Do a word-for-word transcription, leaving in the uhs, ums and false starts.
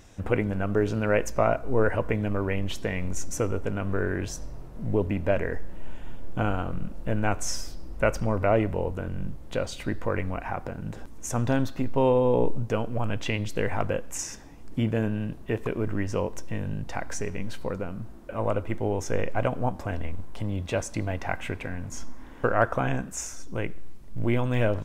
Putting the numbers in the right spot, we're helping them arrange things so that the numbers will be better. Um, and that's that's more valuable than just reporting what happened. Sometimes people don't want to change their habits, even if it would result in tax savings for them. A lot of people will say, I don't want planning. Can you just do my tax returns? For our clients, like, we only have